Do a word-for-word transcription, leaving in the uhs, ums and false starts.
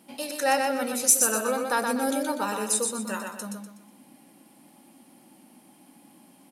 il club manifestò la volontà di non rinnovare il suo contratto.